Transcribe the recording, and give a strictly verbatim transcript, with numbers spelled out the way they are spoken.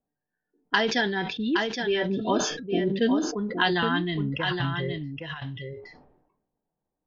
Alternativ, Alternativ werden Ostgoten und Alanen gehandelt.